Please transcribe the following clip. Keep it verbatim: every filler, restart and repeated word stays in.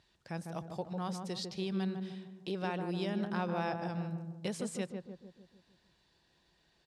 Du kannst auch prognostisch Themen evaluieren, aber ähm, ist es jetzt